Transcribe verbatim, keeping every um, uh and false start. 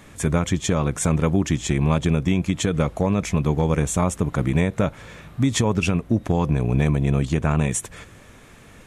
Dačića, Aleksandra Vučića i Mlađana Dinkića da konačno dogovore sastav kabineta biće održan u podne u Nemanjinoj jedanaest.